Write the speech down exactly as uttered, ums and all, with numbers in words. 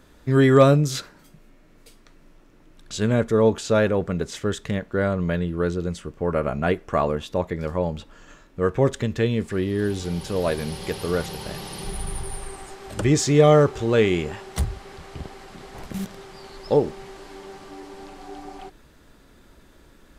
reruns. Soon after Oakside opened its first campground, many residents reported a night prowler stalking their homes. The reports continued for years until I didn't get the rest of it. V C R play. Oh.